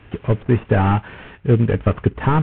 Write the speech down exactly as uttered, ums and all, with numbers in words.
ob sich da irgendetwas getan